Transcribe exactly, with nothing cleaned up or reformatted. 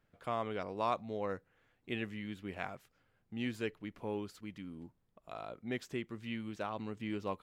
dot com. We got a lot more interviews. We have music we post. We do uh, mixtape reviews, album reviews, all